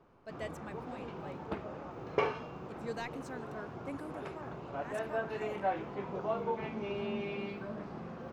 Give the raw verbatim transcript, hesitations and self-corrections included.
But that's my point. Like, if you're that concerned with her, then go to her. Ask her.